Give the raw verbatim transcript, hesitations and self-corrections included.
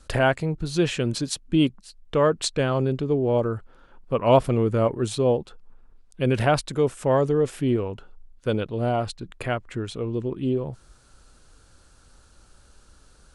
tacking positions, its beak darts down into the water, but often without result, and it has to go farther afield. Then at last it captures a little eel.